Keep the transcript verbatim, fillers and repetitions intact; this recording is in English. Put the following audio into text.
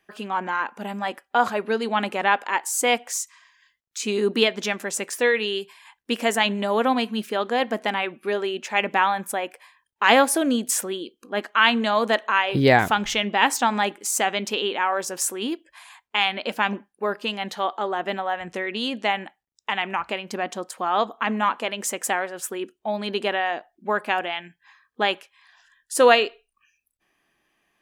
working on that. But I'm like, ugh, I really want to get up at six to be at the gym for six thirty because I know it'll make me feel good. But then I really try to balance, like, I also need sleep. Like, I know that I yeah. function best on like seven to eight hours of sleep. And if I'm working until eleven, eleven thirty, then and I'm not getting to bed till twelve, I'm not getting six hours of sleep only to get a workout in. Like, so I